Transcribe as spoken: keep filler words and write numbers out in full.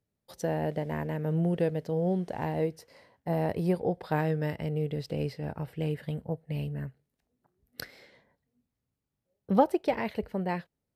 Daarna naar mijn moeder met de hond uit. Uh, hier opruimen en nu dus deze aflevering opnemen. Wat ik je eigenlijk vandaag